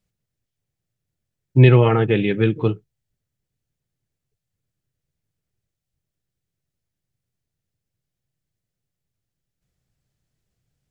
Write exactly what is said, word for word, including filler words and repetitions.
निर्वाणा के लिए बिल्कुल।